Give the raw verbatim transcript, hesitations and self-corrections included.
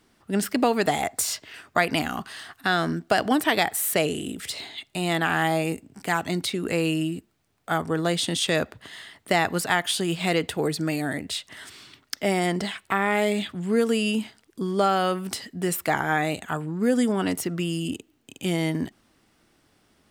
We're going to skip over that right now. Um, but once I got saved and I got into a, a relationship that was actually headed towards marriage, and I really loved this guy. I really wanted to be in